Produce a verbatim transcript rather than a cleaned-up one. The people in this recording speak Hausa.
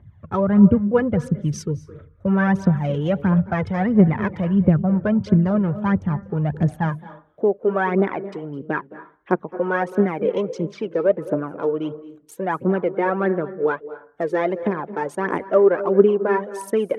auren duk wanda suke so, kuma su hayayyafa ba tare da la'akari da bambancin launin fata ko na ƙasa ko kuma na addini ba. Haka kuma suna da 'yancin ci gaba da zaman aure, suna kuma da damar rabuwa. Kazalika ba za a ɗaura aure ba sai da